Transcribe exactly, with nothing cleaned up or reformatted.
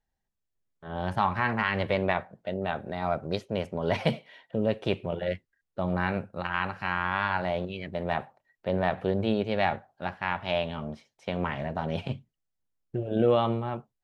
เออสองข้างทางจะเป็นแบบเป็นแบบแนวแบบบิสเนสหมดเลยธุรกิจหมดเลยตรงนั้นร้านค้าอะไรอย่างนี้จะเป็นแบบเป็นแบบพื้นที่ที่แบบราคาแพงของเชียงใหม่แล้วตอนนี้รวมครับ